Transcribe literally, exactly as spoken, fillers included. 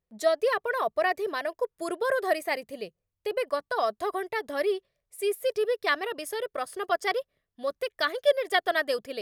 ଯଦି ଆପଣ ଅପରାଧୀମାନଙ୍କୁ ପୂର୍ବରୁ ଧରିସାରିଥିଲେ, ତେବେ ଗତ ଅଧଘଣ୍ଟା ଧରି ସିସିଟିଭି କ୍ୟାମେରା ବିଷୟରେ ପ୍ରଶ୍ନ ପଚାରି ମୋତେ କାହିଁକି ନିର୍ଯ୍ୟାତନା ଦେଉଥିଲେ?